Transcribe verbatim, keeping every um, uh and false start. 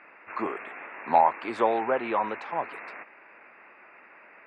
Good. Mark is already on the target.